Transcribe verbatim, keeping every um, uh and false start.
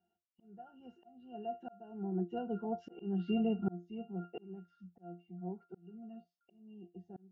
In België is Engie Electrabel momenteel de grootste energieleverancier voor elektriciteit, gevolgd door Luminus, Eni, Essent